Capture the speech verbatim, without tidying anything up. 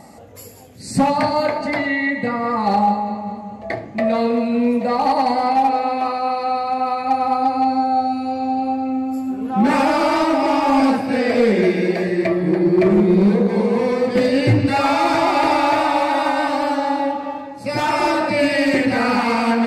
सच्चिदानंदा नमस्ते गुरु गोविंदा सच्चिदानंदा